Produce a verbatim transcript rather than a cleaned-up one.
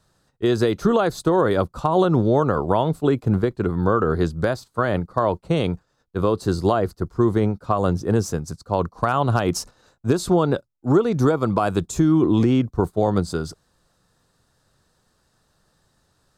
is a true life story of Colin Warner, wrongfully convicted of murder. His best friend, Carl King, devotes his life to proving Colin's innocence. It's called Crown Heights. This one really driven by the two lead performances.